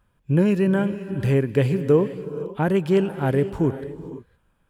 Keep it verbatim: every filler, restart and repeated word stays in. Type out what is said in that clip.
ᱱᱟᱹᱭ ᱨᱮᱱᱟᱜ ᱰᱷᱮᱨ ᱜᱟᱹᱦᱤᱨ ᱫᱚ ᱟᱨᱮᱜᱮᱞ ᱟᱨᱮ ᱯᱷᱩᱴ ᱾